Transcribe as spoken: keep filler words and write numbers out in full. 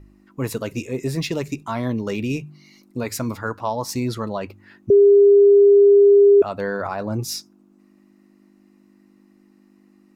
what is it like the isn't she like the Iron Lady? Like some of her policies were like other islands.